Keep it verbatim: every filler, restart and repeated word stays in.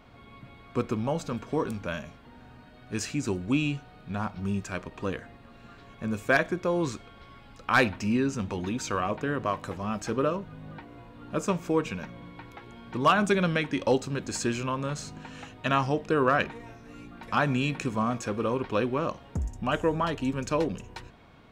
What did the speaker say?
But the most important thing is he's a we, not me type of player. And the fact that those ideas and beliefs are out there about Kayvon Thibodeaux, that's unfortunate. The Lions are going to make the ultimate decision on this, and I hope they're right. I need Kayvon Thibodeaux to play well. Micro Mike even told me,